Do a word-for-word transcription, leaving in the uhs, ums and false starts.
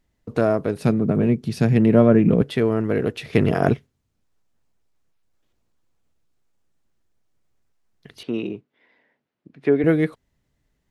Estaba pensando también en quizás en ir a Bariloche, weón, Bariloche es genial. Sí, yo creo que